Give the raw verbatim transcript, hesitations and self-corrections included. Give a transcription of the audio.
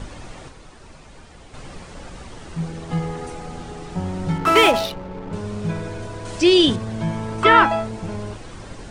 Fish. D. Duck.